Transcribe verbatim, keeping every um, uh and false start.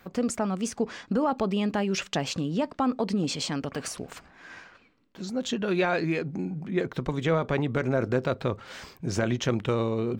o tym stanowisku była podjęta już wcześniej. Jak pan odniesie się do tych słów? To znaczy, no ja, jak to powiedziała pani Bernardeta, to zaliczam to